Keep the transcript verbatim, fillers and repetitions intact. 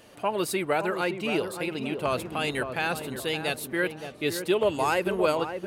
policy rather ideals, hailing Utah's pioneer past and saying that spirit is still alive and well.